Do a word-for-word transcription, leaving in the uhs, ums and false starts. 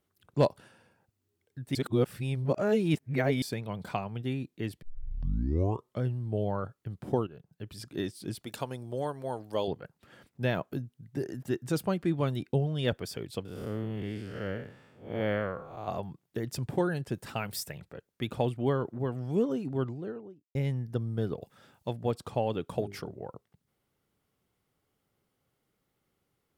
Look, the good theme guysing on comedy is more and more important. It's, it's, it's becoming more and more relevant. Now, th- th- this might be one of the only episodes of um, it's important to timestamp it because we're we're really we're literally in the middle of what's called a culture war.